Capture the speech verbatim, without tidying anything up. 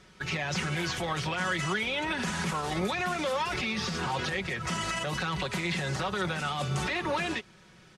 Cast for News four's Larry Green. For winter in the Rockies, I'll take it. No complications other than a bit windy.